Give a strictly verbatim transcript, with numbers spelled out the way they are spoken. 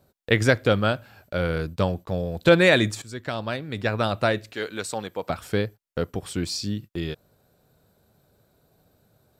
Exactement. Euh, donc, on tenait à les diffuser quand même, mais gardez en tête que le son n'est pas parfait euh, pour ceux-ci. Et